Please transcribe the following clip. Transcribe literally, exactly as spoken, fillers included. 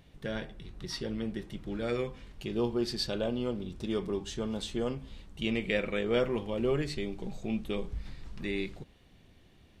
Está especialmente estipulado que dos veces al año el Ministerio de Producción Nación tiene que rever los valores y hay un conjunto de